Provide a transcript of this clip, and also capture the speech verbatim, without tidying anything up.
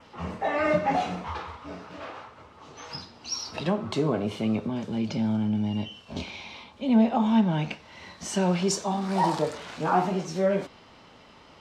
If you don't do anything, it might lay down in a minute. Anyway, oh, hi, Mike. So he's all ready to, you know, I think it's very